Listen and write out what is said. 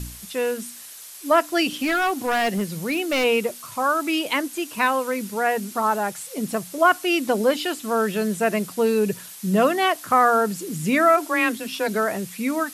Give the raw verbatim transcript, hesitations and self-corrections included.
which is luckily Hero Bread has remade carby, empty-calorie bread products into fluffy, delicious versions that include no net carbs, zero grams of sugar, and fewer